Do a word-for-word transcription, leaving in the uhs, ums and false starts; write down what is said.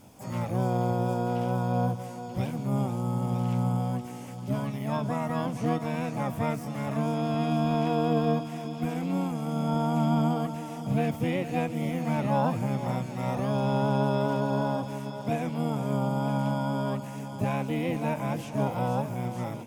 دنیا برام شده نفس نرو بمون رفیق نیمه راه من نرو بمون دلیل عشق و آه من